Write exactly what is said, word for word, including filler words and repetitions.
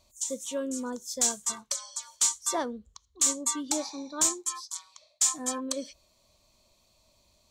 to join my server. So I will be here sometimes. Um, if